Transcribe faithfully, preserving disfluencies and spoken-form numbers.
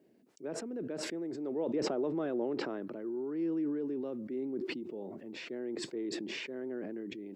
That's some of the best feelings in the world. Yes, I love my alone time, but I really, really love being with people and sharing space and sharing our energy and